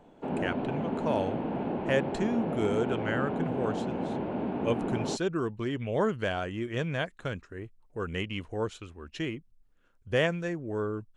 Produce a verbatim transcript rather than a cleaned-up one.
Captain McCall had two good American horses of considerably more value in that country, where native horses were cheap, than they were